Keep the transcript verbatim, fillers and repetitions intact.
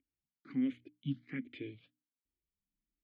cost-effective